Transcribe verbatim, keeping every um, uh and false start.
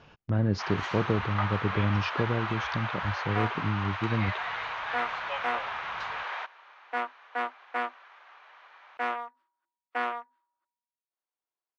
من استعفا دادم و به دانشگاه برگشتم تا اثرات این موضوع رو مطالعه